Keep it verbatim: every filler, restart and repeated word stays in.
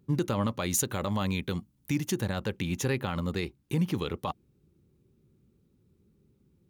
രണ്ട് തവണ പൈസ കടം വാങ്ങിയിട്ടും തിരിച്ചു തരാത്ത ടീച്ചറെ കാണുന്നതേ എനിക്ക് വെറുപ്പാ.